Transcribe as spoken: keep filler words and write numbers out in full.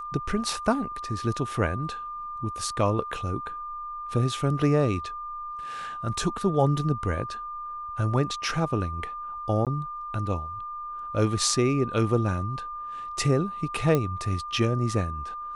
The prince thanked his little friend with the scarlet cloak for his friendly aid, and took the wand and the bread, and went travelling on and on, over sea and over land, till he came to his journey's end,